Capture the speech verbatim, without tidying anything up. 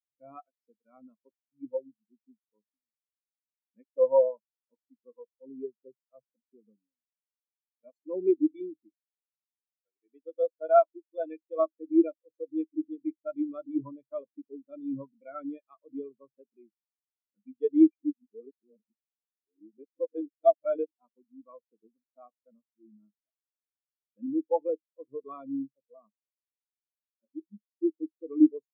ať se brána poctivou zvuku tvoří. Nech toho, oči toho spolujezdec a strčil do něj. Jasnou mi bubínky. Kdyby toto stará pusle nechtěla přebírat osobně, klidně bych tady mladýho nechal připoutanýho k bráně a odjel zase pryč. Vidělíšky byl bez schopenska pelet a podíval se do zrcátka na svůj náklad. Ten mu pohled s odhodláním oplácal. A vidíčku se skoro libost